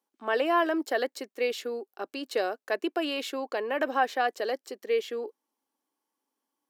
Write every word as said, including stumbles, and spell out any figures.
मलयाळम् चलच्चित्रेषु अपि च कतिपयेषु कन्नडभाषा चलच्चित्रेषु